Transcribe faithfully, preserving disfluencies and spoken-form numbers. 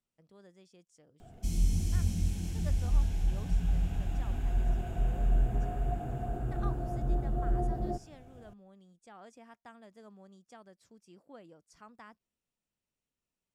很多的这些哲学。那这个时候很流行的一个教派就是那奥古斯丁呢，马上就陷入了摩尼教，而且他当了这个摩尼教的初级会友长达